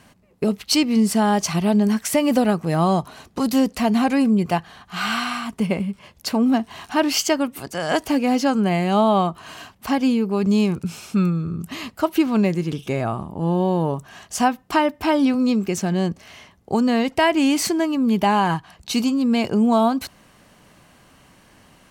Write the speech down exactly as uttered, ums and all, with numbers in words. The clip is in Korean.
옆집 인사 잘하는 학생이더라고요. 뿌듯한 하루입니다. 아, 네. 정말 하루 시작을 뿌듯하게 하셨네요. 팔이육오 님, 음, 커피 보내드릴게요. 오, 사팔팔육 님께서는 오늘 딸이 수능입니다. 주디님의 응원